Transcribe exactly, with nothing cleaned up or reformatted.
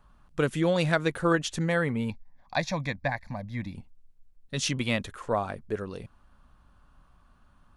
But if you only have the courage to marry me, I shall get back my beauty." And she began to cry bitterly.